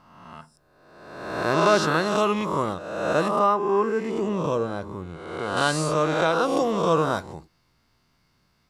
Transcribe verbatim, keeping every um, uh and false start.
باشه من این کارو میکنم، ولی تو هم قول بدی که اون کارو نکنی. من این کارو کردم تو اون کارو نکن.